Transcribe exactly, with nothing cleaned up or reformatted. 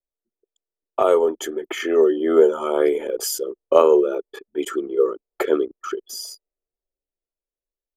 I want to make sure you and I have some overlap between your upcoming trips.